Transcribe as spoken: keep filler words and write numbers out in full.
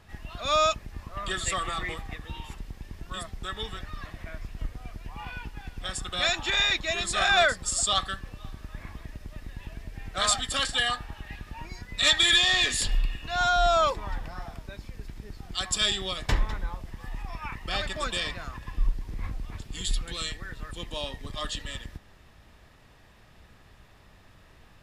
Oh! Give us something out, boy. They're moving. Pass the back. Benji, get in there! Soccer. That should be touchdown. And it is! No! I tell you what, back in the day, I used to play football with Archie Manning.